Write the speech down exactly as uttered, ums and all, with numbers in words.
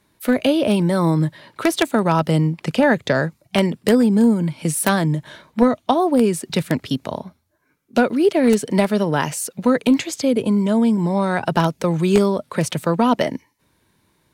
For A A. Milne, Christopher Robin, the character, and Billy Moon, his son, were always different people. But readers, nevertheless, were interested in knowing more about the real Christopher Robin.